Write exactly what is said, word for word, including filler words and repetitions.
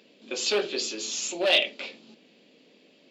The surface is slick.